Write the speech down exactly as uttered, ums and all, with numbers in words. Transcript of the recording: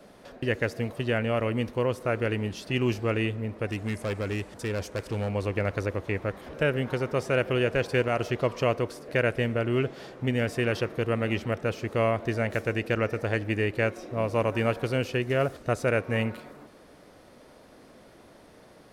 Igyekeztünk figyelni arra, hogy mind korosztálybeli, mind stílusbeli, mind pedig műfajbeli széles spektrumon mozogjanak ezek a képek. Tervünk között az szerepel, hogy a testvérvárosi kapcsolatok keretén belül minél szélesebb körben megismertessük a tizenkettedik kerületet, a hegyvidéket az aradi nagyközönséggel, tehát szeretnénk